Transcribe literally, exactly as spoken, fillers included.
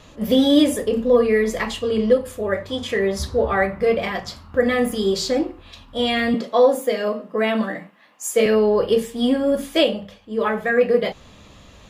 These employers actually look for teachers who are good at pronunciation and also grammar. So if you think you are very good at